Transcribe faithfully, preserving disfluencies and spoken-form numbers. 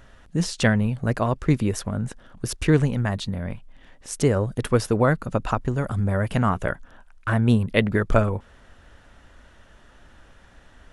This journey, like all previous ones, was purely imaginary. Still, it was the work of a popular American author. I mean Edgar Poe.